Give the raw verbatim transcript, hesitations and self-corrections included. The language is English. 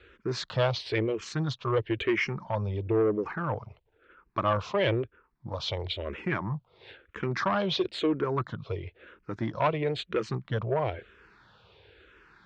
This casts a most sinister reputation on the adorable heroine, but our friend, blessings on him, contrives it so delicately that the audience doesn't get why.